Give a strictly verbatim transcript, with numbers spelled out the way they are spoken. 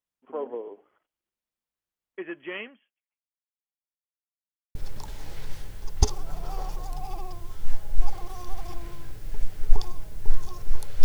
Provo. Is it James?